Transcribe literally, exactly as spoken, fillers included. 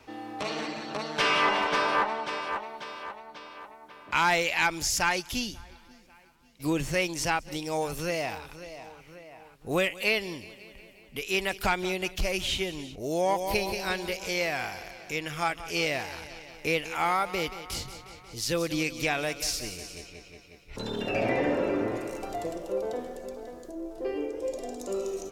I am Psyche. Good things happening over there. We're in the inner communication, walking on the air, in hot air, in orbit, Zodiac Galaxy.